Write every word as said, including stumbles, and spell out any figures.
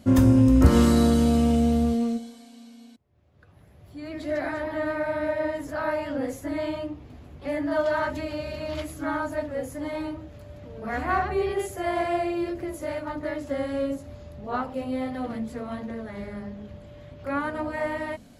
Future owners, are you listening? In the lobby, smiles are glistening. We're happy to say you can save on Thursdays, walking in a winter wonderland. Gone away.